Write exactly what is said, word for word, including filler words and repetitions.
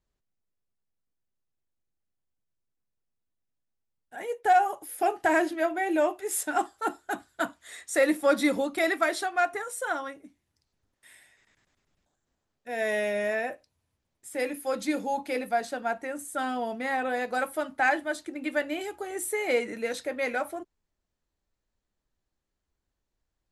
Então, fantasma é a melhor opção. Se ele for de Hulk, ele vai chamar atenção, hein? É, se ele for de Hulk, ele vai chamar atenção. Homem-Aranha. Agora, fantasma, acho que ninguém vai nem reconhecer ele. Ele acho que é melhor fantasma.